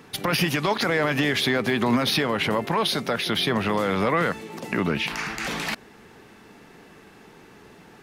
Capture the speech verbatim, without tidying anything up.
Спросите доктора, я надеюсь, что я ответил на все ваши вопросы, так что всем желаю здоровья и удачи.